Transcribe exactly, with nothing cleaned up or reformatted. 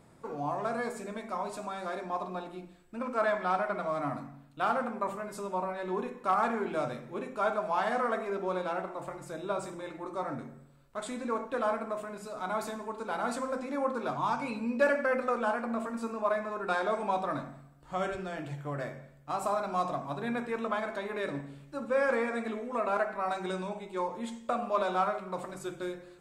വളരെ സിനിമയ്ക്ക് ആവശ്യമായ കാര്യം മാത്രം നൽകി. നിങ്ങൾക്കറിയാം ലാലേട്ടന്റെ മകനാണ്. ലാലേട്ടൻ റെഫറൻസ് എന്ന് പറഞ്ഞു കഴിഞ്ഞാൽ ഒരു കാര്യമില്ലാതെ ഒരു കാര്യം വയറിളകിയതുപോലെ ലാലേട്ടൻ റെഫറൻസ് എല്ലാ സിനിമയിലും കൊടുക്കാറുണ്ട്. പക്ഷെ ഇതിൽ ഒറ്റ ലാലേട്ടൻ റെഫറൻസ് അനാവശ്യമായി കൊടുത്തില്ല. അനാവശ്യമുള്ള തീരെ കൊടുത്തില്ല. ആകെ ഇൻഡയറക്റ്റ് ആയിട്ടുള്ള ഒരു ലാലേട്ടൻ റെഫറൻസ് എന്ന് പറയുന്നത് ഒരു ഡയലോഗ് മാത്രമാണ്, വരുന്നതിന്റെ കൂടെ, ആ സാധനം മാത്രം. അതിന് തന്നെ തിയേറ്ററിൽ ഭയങ്കര കൈയടിയായിരുന്നു. ഇത് വേറെ ഏതെങ്കിലും ഊള ഡയറക്ടർ ആണെങ്കിലും നോക്കിക്കോ, ഇഷ്ടം പോലെ ലാലേട്ടൻ റെഫറൻസ് ഇട്ട്